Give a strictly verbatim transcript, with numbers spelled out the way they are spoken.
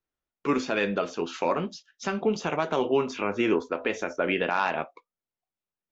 Procedent dels seus forns, s'han conservat alguns residus de peces de vidre àrab.